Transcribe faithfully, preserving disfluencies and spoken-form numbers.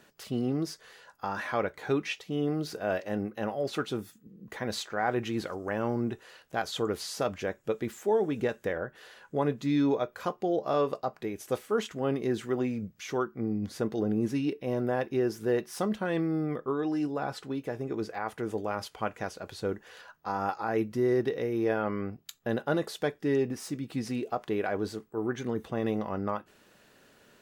teams, uh, how to coach teams, uh, and, and all sorts of kind of strategies around that sort of subject. But before we get there, I want to do a couple of updates. The first one is really short and simple and easy, and that is that sometime early last week, I think it was after the last podcast episode, uh, I did a um, an unexpected C B Q Z update. I was originally planning on not